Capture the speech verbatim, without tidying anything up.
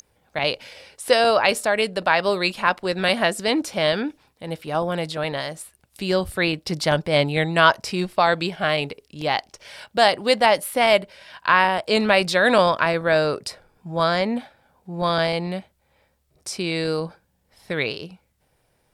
right? So I started the Bible recap with my husband, Tim, and if y'all want to join us, feel free to jump in. You're not too far behind yet. But with that said, uh, in my journal, I wrote one, one, two, three.